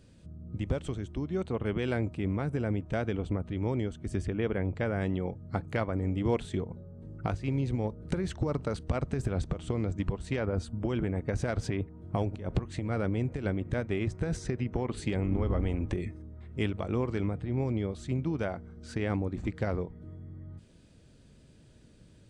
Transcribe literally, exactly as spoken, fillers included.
Diversos estudios revelan que más de la mitad de los matrimonios que se celebran cada año acaban en divorcio. Asimismo, tres cuartas partes de las personas divorciadas vuelven a casarse, aunque aproximadamente la mitad de estas se divorcian nuevamente. El valor del matrimonio, sin duda, se ha modificado.